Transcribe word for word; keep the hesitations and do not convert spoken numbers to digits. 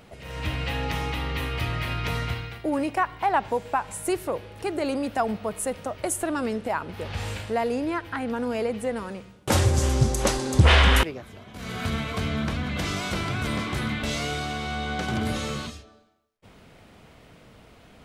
Unica è la poppa See-Through, che delimita un pozzetto estremamente ampio. La linea a Emanuele Zenoni.